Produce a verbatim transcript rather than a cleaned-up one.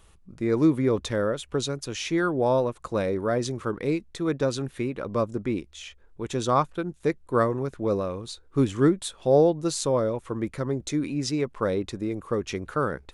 The alluvial terrace presents a sheer wall of clay rising from eight to a dozen feet above the beach, which is often thick-grown with willows, whose roots hold the soil from becoming too easy a prey to the encroaching current.